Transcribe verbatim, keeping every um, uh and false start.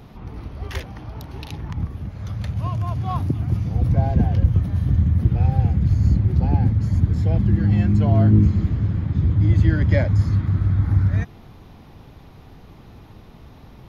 Not bad at it. Relax, relax. The softer your hands are, the easier it gets.